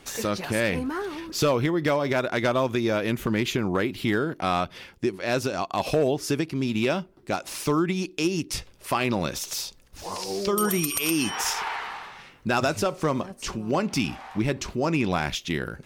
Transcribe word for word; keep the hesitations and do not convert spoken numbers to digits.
It's okay. Just came out. So here we go. I got I got all the uh, information right here. Uh, the, as a, a whole, Civic Media got thirty-eight finalists. Whoa. thirty-eight. Now that's up from that's twenty. We had twenty last year.